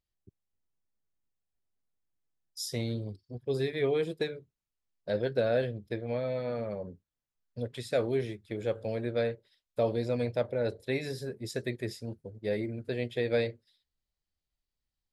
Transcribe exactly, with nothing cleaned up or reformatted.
Sim, inclusive hoje teve, é verdade, teve uma notícia hoje que o Japão ele vai talvez aumentar para três e setenta e cinco. E aí muita gente aí vai